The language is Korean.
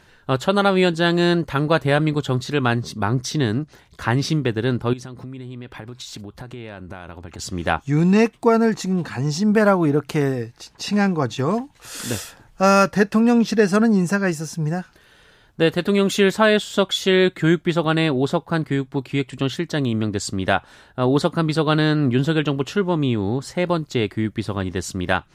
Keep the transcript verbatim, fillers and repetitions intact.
어, 천하람 위원장은 당과 대한민국 정치를 망치, 망치는 간신배들은 더 이상 국민의힘에 발붙이지 못하게 해야 한다라고 밝혔습니다. 윤핵관을 지금 간신배라고 이렇게 칭한 거죠. 네. 어, 대통령실에서는 인사가 있었습니다. 네, 대통령실 사회수석실 교육비서관에 오석환 교육부 기획조정실장이 임명됐습니다. 오석환 비서관은 윤석열 정부 출범 이후 세 번째 교육비서관이 됐습니다.